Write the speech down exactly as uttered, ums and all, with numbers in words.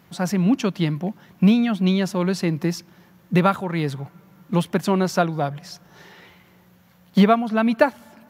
hace mucho tiempo, niños, niñas, adolescentes de bajo riesgo, las personas saludables. Llevamos la mitad,